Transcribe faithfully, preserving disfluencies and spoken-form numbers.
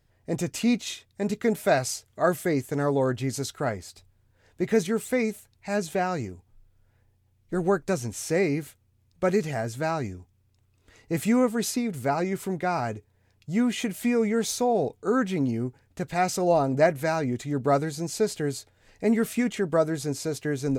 and to teach and to confess our faith in our Lord Jesus Christ, because your faith has value. Your work doesn't save, but it has value. If you have received value from God, you should feel your soul urging you to pass along that value to your brothers and sisters and your future brothers and sisters in